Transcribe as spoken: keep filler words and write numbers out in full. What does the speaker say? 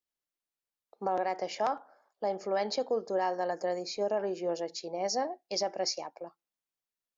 Malgrat això, la influència cultural de la tradició religiosa xinesa és apreciable.